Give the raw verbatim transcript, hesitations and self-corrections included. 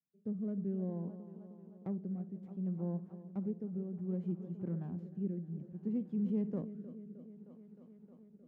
tohle bylo automaticky, nebo aby to bylo důležité pro nás v té rodině, protože tím, že je to